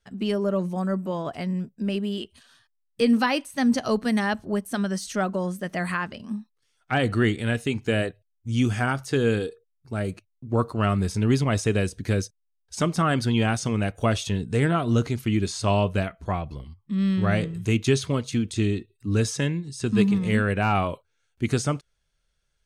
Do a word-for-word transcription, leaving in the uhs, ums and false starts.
be a little vulnerable and maybe invites them to open up with some of the struggles that they're having. I agree. And I think that you have to like work around this. And the reason why I say that is because sometimes when you ask someone that question, they're not looking for you to solve that problem, mm. right? They just want you to listen so they mm-hmm. can air it out. Because some,